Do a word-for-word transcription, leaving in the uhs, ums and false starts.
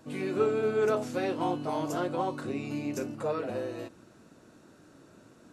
Tu veux leur faire entendre un grand cri de colère.